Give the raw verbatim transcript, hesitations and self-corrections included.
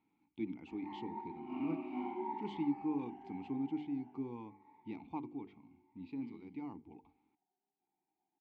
对你来说也是 OK 的嘛，因为这是一个怎么说呢？这是一个演化的过程，你现在走在第二步了。